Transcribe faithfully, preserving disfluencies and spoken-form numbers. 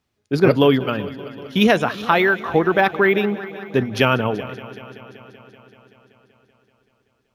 This is going to blow your mind. He has a higher quarterback rating than John Elway.